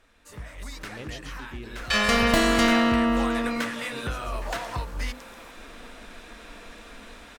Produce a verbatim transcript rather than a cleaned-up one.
Menschen zu gehen.